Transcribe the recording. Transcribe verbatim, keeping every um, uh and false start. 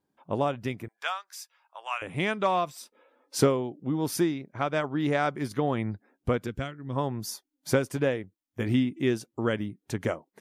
a lot of dink and dunks, a lot of handoffs. So we will see how that rehab is going. But Patrick Mahomes says today that he is ready to go.